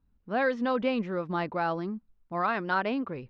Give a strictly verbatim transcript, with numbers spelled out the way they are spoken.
There is no danger of my growling, for I am not angry.